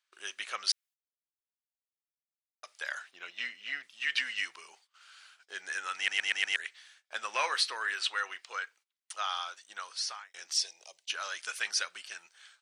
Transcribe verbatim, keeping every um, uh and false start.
it becomes up there. You know, you you you do you, boo. In in the in the, in the and the lower story is where we put uh, you know, science and obje- like the things that we can